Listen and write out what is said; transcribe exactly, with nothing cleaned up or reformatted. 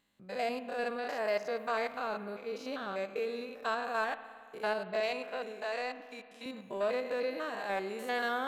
Bank में पैसे काढून केशी हांवें केल्ली कागाळ ह्या बैंक अधिकाऱ्यान कितली बरें तरेन हाताळ्ळी जाणा.